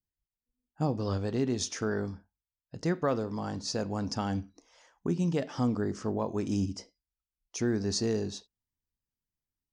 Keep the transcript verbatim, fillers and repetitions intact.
Oh, beloved, it is true. A dear brother of mine said one time, "We can get hungry for what we eat." True this is.